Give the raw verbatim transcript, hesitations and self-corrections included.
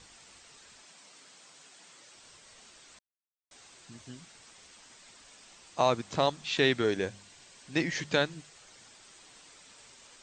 Hı hı. Abi tam şey böyle. Ne üşüten